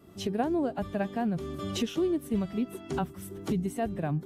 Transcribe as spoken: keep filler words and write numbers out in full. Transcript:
Чегранулы от тараканов, чешуйницы и мокриц, авкст, пятьдесят грамм.